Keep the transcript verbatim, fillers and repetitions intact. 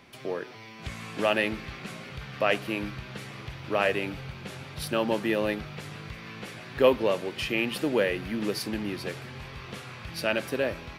sport. Running, biking, riding, snowmobiling. Go Glove will change the way you listen to music. Sign up today.